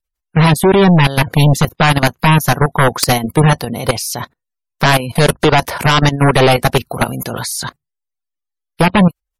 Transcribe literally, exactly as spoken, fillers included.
Vähän syrjemmällä ihmiset painavat päänsä rukoukseen pyhätön edessä tai hörppivät raamennuudeleita pikkuravintolassa. Japanin